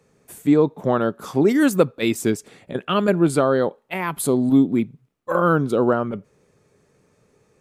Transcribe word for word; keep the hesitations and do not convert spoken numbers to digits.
field corner clears the bases, and Amed Rosario absolutely burns around the